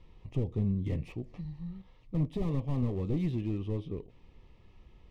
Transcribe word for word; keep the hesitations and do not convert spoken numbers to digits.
做跟演出。嗯、那么这样的话呢，我的意思就是说是